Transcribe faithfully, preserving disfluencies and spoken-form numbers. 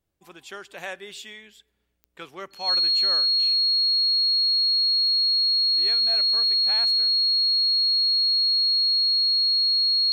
for the church to have issues? Because we're part of the church. Have you ever met a perfect pastor?